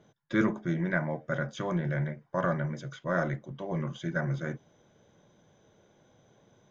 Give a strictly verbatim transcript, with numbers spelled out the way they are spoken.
Tüdruk pidi minema operatsioonile ning paranemiseks vajaliku doonorsideme sai